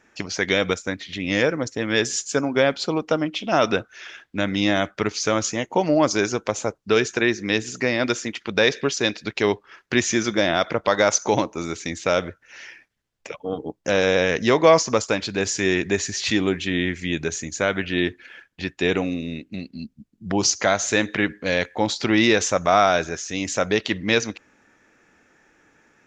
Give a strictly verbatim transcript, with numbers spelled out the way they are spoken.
que você ganha bastante dinheiro, mas tem meses que você não ganha absolutamente nada. Na minha profissão, assim, é comum, às vezes, eu passar dois, três meses ganhando, assim, tipo, dez por cento do que eu preciso ganhar para pagar as contas, assim, sabe? Então, é, e eu gosto bastante desse, desse estilo de vida, assim, sabe? De, de ter um, um- um- buscar sempre é, construir essa base, assim, saber que mesmo